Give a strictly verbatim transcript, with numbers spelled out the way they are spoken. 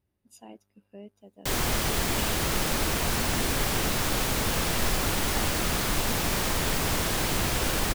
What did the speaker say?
Zeit gehörte der